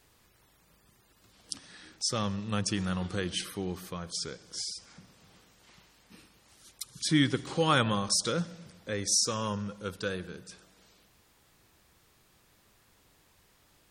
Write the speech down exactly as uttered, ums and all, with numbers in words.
Psalm nineteen then on page four fifty-six. To the choir master, a psalm of David.